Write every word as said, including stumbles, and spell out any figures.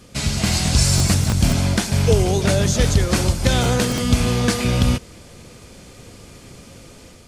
all the shit you've done.